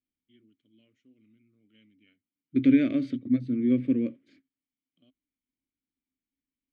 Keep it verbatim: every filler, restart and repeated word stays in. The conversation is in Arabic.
كتير ويطلعوا شغل منه جامد يعني. بطريقة أسرع مثلًا ويوفّر وقت.